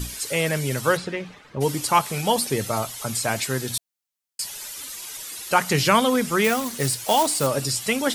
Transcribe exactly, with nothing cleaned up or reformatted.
It's A and M University, and we'll be talking mostly about unsaturated. Doctor Jean-Louis Briot is also a distinguished